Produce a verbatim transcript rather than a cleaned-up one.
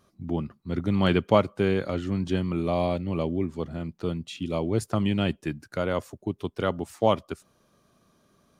Bun, mergând mai departe, ajungem la, nu la Wolverhampton, ci la West Ham United, care a făcut o treabă foarte